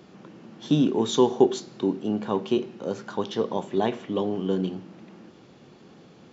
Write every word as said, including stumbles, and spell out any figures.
he also hopes to inculcate A culture of lifelong learning